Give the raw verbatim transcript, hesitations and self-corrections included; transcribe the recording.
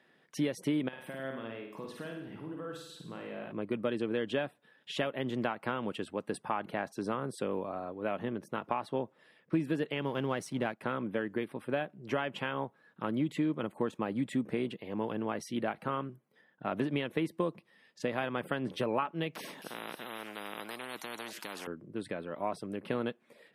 T S T, Matt Farah, my close friend, Hooniverse, my uh, my good buddies over there, Jeff, shout engine dot com, which is what this podcast is on. So uh, without him, it's not possible. Please visit ammo N Y C dot com. I'm very grateful for that. Drive channel on YouTube, and of course my YouTube page, ammo N Y C dot com. Uh, visit me on Facebook. Say hi to my friends Jalopnik uh, on, uh, on the internet there. Those guys are those guys are awesome. They're killing it.